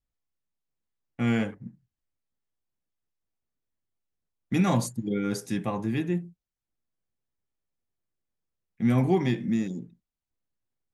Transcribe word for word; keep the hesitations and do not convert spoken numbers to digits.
Ouais. Mais non, c'était euh, c'était par D V D. Mais en gros, mais, mais